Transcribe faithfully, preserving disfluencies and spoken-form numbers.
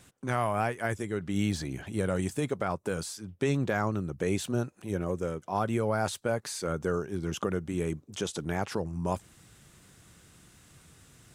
No, I, I think it would be easy. You know, you think about this, being down in the basement, you know, the audio aspects, uh, there there's going to be a just a natural muff